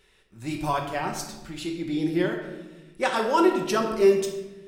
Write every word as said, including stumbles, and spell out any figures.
the podcast. Appreciate you being here. Yeah, I wanted to jump into